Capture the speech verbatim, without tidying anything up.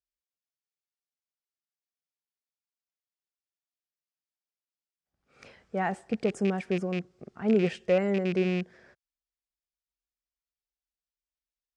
Ja, es gibt ja zum Beispiel so 'n einige Stellen, in denen